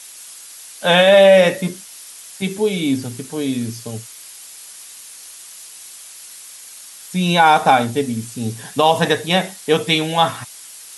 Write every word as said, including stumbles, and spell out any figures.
É, tipo, tipo isso, tipo isso. Sim, ah, tá, entendi, sim. Nossa, ainda tinha. Eu tenho uma